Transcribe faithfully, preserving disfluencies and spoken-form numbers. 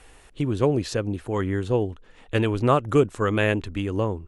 He was only seventy-four years old, and it was not good for a man to be alone.